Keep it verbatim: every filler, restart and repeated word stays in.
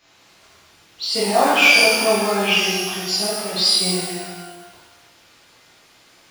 сериал шеф новая жизнь тридцатая серия